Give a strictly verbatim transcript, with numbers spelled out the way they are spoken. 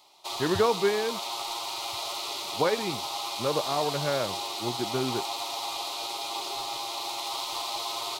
Here we go, Ben. Waiting another hour and a half. We'll get moving.